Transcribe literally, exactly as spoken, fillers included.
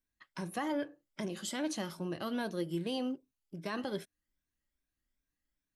אבל אני חושבת שאנחנו מאוד מאוד רגילים, גם ברפואה,